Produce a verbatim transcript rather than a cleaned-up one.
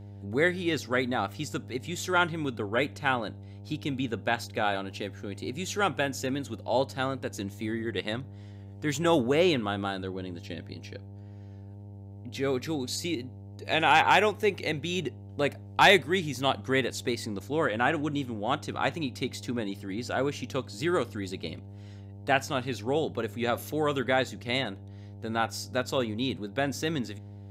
where he is right now, if he's the if you surround him with the right talent, he can be the best guy on a championship winning team. If you surround Ben Simmons with all talent that's inferior to him, there's no way in my mind they're winning the championship. Joe, Joe, see, and I, I don't think Embiid, like, I agree he's not great at spacing the floor, and I wouldn't even want him. I think he takes too many threes. I wish he took zero threes a game. That's not his role, but if you have four other guys who can, then that's that's all you need. With Ben Simmons, if